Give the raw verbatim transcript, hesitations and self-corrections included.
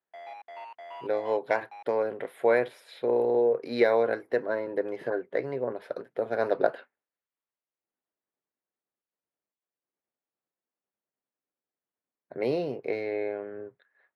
los gastos en refuerzo y ahora el tema de indemnizar al técnico, no sé dónde están sacando plata. A mí, em,